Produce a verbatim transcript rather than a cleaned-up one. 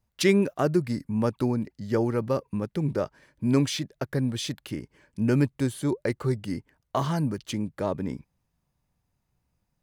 ꯆꯤꯡ ꯑꯗꯨꯒꯤ ꯃꯇꯣꯟ ꯌꯧꯔꯕ ꯃꯇꯨꯡꯗ ꯅꯨꯡꯁꯤꯠ ꯑꯀꯟꯕ ꯁꯤꯠꯈꯤ꯫ ꯅꯨꯃꯤꯠꯇꯨꯁꯨ ꯑꯩꯈꯣꯏꯒꯤ ꯑꯍꯥꯟꯕ ꯆꯤꯡ ꯀꯥꯕꯅꯤ꯫